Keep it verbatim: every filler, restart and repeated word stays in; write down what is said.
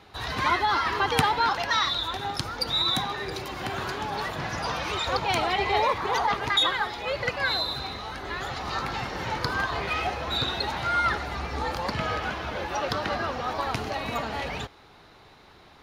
老婆，快点，老婆。Okay, very good.